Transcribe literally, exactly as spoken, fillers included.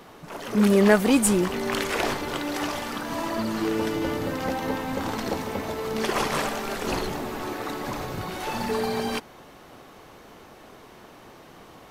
Не навреди.